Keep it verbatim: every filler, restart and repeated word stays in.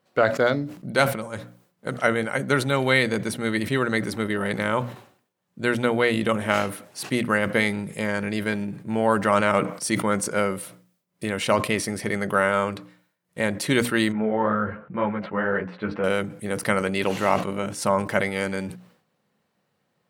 back then? Definitely. I mean, I, there's no way that this movie, if you were to make this movie right now, there's no way you don't have speed ramping and an even more drawn out sequence of, you know, shell casings hitting the ground and two to three more moments where it's just a, you know, it's kind of the needle drop of a song cutting in. And